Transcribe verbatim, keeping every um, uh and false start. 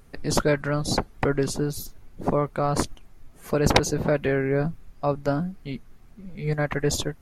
Squadrons produces forecasts for a specified area of the United States.